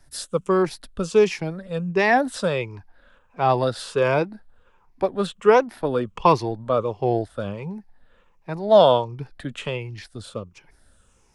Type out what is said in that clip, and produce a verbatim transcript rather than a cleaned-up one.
It's the first position in dancing, Alice said, but was dreadfully puzzled by the whole thing, and longed to change the subject.